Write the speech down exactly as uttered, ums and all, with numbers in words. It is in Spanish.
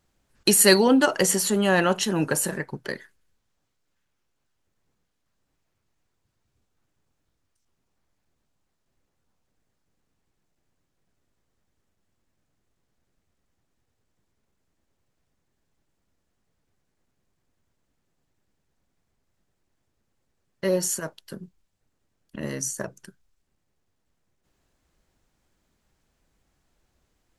Y segundo, ese sueño de noche nunca se recupera. Exacto, exacto.